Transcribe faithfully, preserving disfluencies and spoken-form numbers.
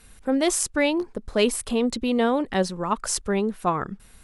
From this spring, the place came to be known as Rock Spring Farm.